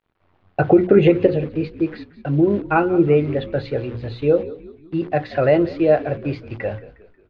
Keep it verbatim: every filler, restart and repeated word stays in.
Acull projectes artístics amb un alt nivell d'especialització i excel·lència artística.